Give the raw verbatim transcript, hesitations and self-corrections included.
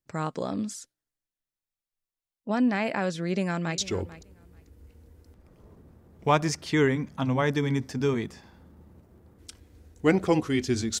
problems. One night I was reading on my job. What is curing and why do we need to do it? When concrete is exposed